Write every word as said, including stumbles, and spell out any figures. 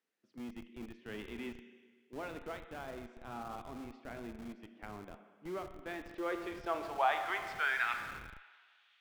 music industry. It is one of the great days uh, on the Australian music calendar. New Rock Advanced Joy, two songs away, Grinspoon.